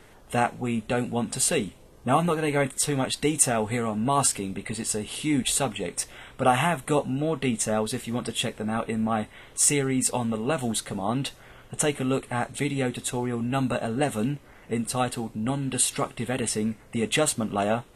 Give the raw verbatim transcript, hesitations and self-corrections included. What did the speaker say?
that we don't want to see. Now, I'm not going to go into too much detail here on masking because it's a huge subject, but I have got more details if you want to check them out in my series on the levels command. To take a look at video tutorial number eleven entitled Non-Destructive Editing, the Adjustment Layer,